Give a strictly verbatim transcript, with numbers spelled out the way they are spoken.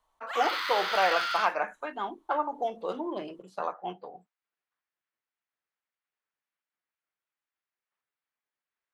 Contou pra ela que estava grávida, foi não? Ela não contou, eu não lembro se ela contou.